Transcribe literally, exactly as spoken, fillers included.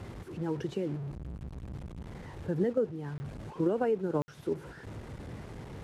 i nauczycieli. Pewnego dnia królowa jednorożców